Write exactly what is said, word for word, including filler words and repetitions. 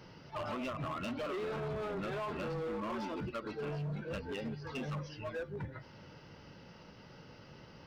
En regardant à l'intérieur de l'instrument de fabrication italienne très ancienne.